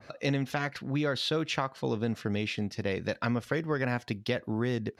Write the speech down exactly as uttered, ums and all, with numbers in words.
And in fact, we are so chock full of information today that I'm afraid we're going to have to get rid